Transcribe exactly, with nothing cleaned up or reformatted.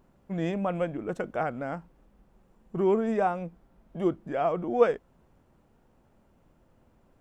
นี้มันมันหยุดราชการนะรู้หรือยังหยุดยาวด้วย